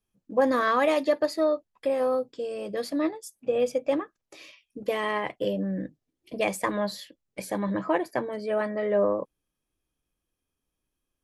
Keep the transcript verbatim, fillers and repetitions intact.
Bueno, ahora ya pasó creo que dos semanas de ese tema. Ya, em, ya estamos, estamos mejor, estamos llevándolo